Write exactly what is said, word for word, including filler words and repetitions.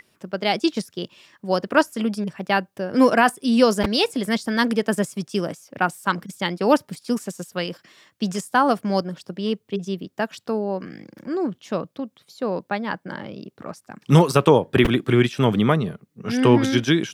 патриотический, вот, и просто люди не хотят, ну, раз ее заметили, значит, она где-то засветилась, раз сам Кристиан Диор спустился со своих пьедесталов модных, чтобы ей предъявить. Так что, ну, что, тут все понятно и просто. Но зато преувеличено внимание, что mm-hmm. к Джи Джи,